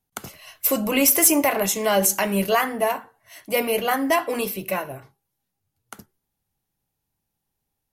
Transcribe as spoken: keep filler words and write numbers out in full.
Futbolistes internacionals amb Irlanda i amb Irlanda unificada.